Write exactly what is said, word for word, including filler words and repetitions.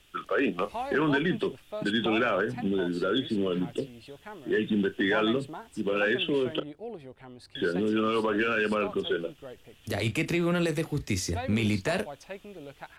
del país, ¿no? Es un delito, un delito grave, un gravísimo delito, y hay que investigarlo, y para eso está... O sea, no, yo no veo para qué van a llamar al COSENA. Ya, ¿y qué tribunales de justicia? ¿Militar